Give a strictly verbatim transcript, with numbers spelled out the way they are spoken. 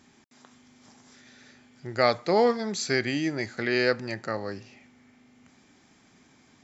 готовим с ириной хлебниковой